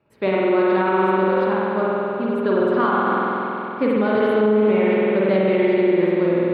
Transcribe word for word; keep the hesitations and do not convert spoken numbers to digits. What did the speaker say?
His family while John was still a child, well, he was still a toddler. His mother still remarried, but that marriage ended as well.